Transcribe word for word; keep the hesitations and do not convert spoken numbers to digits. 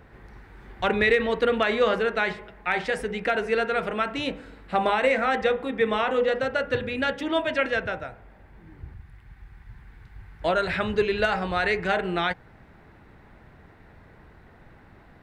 और मेरे मोहतरम भाइयों, हज़रत आयशा सिद्दीक़ा रज़ी अल्लाह ताला फरमाती, हमारे यहाँ जब कोई बीमार हो जाता था तलबीना चूल्हों पे चढ़ जाता था। और अल्हम्दुलिल्लाह हमारे घर ना